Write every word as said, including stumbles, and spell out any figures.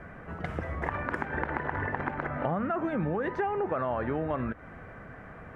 あんな風に燃えちゃうのかな、溶岩の。